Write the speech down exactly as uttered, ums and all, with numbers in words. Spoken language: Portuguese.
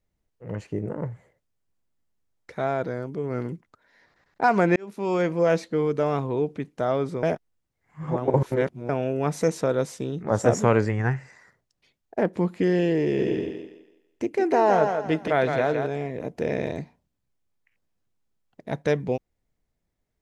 Acho que não. Caramba, mano. Ah, mano, eu vou, eu vou, acho que eu vou dar uma roupa e tal, é, uma, uma, fe- não, um acessório assim, Um sabe? acessóriozinho, né? É porque tem que Tem que andar bem andar bem trajado, trajado. né? Até, é até bom.